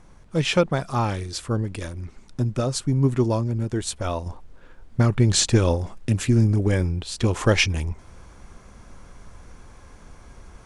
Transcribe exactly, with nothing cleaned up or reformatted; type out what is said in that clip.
I shut my eyes firm again, and thus we moved along another spell, mounting still and feeling the wind still freshening.